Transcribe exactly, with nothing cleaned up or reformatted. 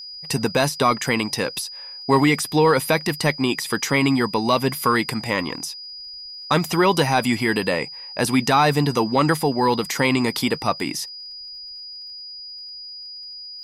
to the best dog training tips, where we explore effective techniques for training your beloved furry companions. I'm thrilled to have you here today as we dive into the wonderful world of training Akita puppies.